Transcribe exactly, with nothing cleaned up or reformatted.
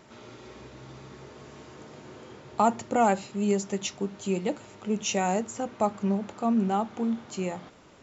отправь весточку телек включается по кнопкам на пульте